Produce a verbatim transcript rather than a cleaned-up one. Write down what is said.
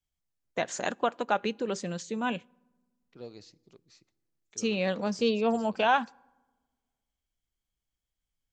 tercer, cuarto capítulo, si no estoy mal. Creo que sí, creo que sí. Creo Sí, algo recordar que así, yo como que, ah,